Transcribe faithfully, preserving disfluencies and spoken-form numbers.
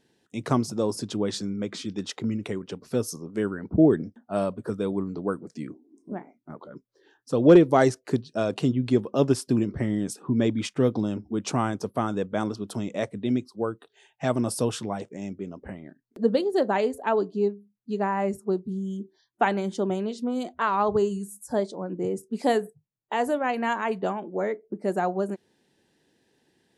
it comes to those situations, make sure that you communicate with your professors are very important uh, because they're willing to work with you. Right. Okay. So what advice could uh, can you give other student parents who may be struggling with trying to find that balance between academics, work, having a social life, and being a parent? The biggest advice I would give you guys would be financial management. I always touch on this because as of right now, I don't work because I wasn't